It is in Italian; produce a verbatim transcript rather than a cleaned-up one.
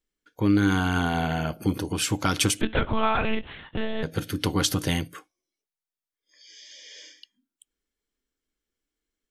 con eh, appunto col suo calcio spettacolare eh, per tutto questo tempo.